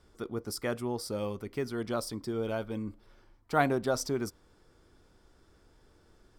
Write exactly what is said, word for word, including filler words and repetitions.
th- with the schedule. So the kids are adjusting to it. I've been trying to adjust to it as